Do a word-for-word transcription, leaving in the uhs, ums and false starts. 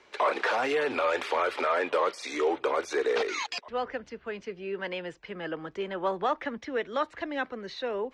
on Kaya nine five nine dot co dot za. Welcome to Point of View. My name is Pimelo Modena. Well, welcome to it. Lots coming up on the show.